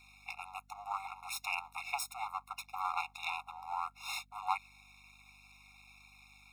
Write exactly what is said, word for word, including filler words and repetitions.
and that the more you understand the history of a particular idea, the more you like